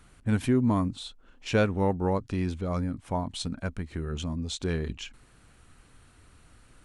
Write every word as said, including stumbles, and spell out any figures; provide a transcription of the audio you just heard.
In a few months, Shadwell brought these valiant fops and epicures on the stage.